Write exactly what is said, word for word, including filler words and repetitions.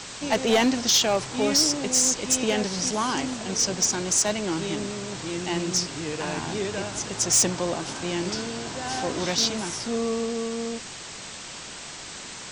At the end of the show, of course, it's it's the end of his life, and so the sun is setting on him, and uh, it's, it's a symbol of the end for Urashima.